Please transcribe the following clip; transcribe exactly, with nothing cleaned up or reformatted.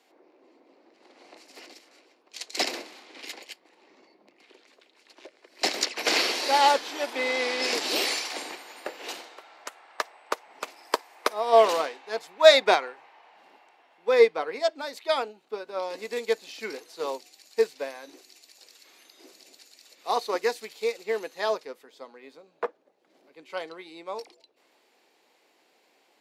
That should be... All right, that's way better. Way better. He had a nice gun, but uh, he didn't get to shoot it, so his bad. Also, I guess we can't hear Metallica for some reason. I can try and re-emote.